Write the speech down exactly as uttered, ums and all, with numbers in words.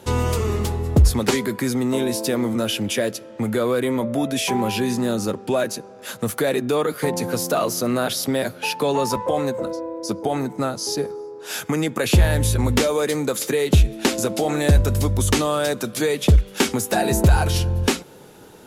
Смотри, как изменились темы в нашем чате. Мы говорим о будущем, о жизни, о зарплате. Но в коридорах этих остался наш смех. Школа запомнит нас, запомнит нас всех. Мы не прощаемся, мы говорим до встречи. Запомни этот выпускной, этот вечер. Мы стали старше,